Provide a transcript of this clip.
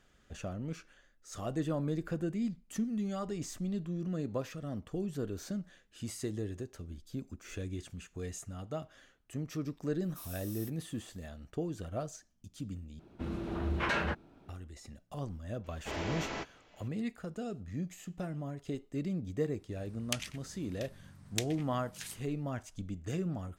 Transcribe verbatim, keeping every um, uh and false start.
başarmış. Sadece Amerika'da değil, tüm dünyada ismini duyurmayı başaran Toys R Us'ın hisseleri de tabii ki uçuşa geçmiş bu esnada. Tüm çocukların hayallerini süsleyen Toys R Us iki binli darbesini almaya başlamış. Amerika'da büyük süpermarketlerin giderek yaygınlaşması ile Walmart, Kmart gibi dev marka